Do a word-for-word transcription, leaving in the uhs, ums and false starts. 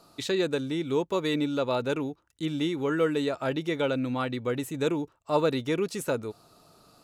ವಿಷಯದಲ್ಲಿ ಲೋಪವೇನಿಲ್ಲವಾದರೂ ಇಲ್ಲಿ ಒಳ್ಳೊಳ್ಳೆಯ ಅಡಿಗೆಗಳನ್ನು ಮಾಡಿ ಬಡಿಸಿದರೂ ಅವರಿಗೆ ರುಚಿಸದು.